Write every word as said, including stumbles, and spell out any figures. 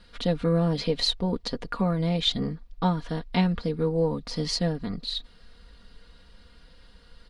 a variety of sports at the coronation, Arthur amply rewards his servants.